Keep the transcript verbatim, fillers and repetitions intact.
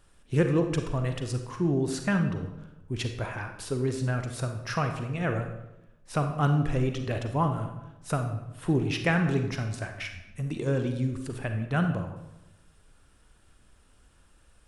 He had looked upon it as a cruel scandal, which had perhaps arisen out of some trifling error, some unpaid debt of honour, some foolish gambling transaction in the early youth of Henry Dunbar.